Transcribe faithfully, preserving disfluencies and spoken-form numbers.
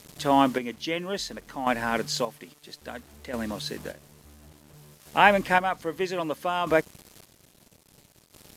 time being a generous and a kind-hearted softy. Just don't tell him I said that. Eamon came up for a visit on the farm back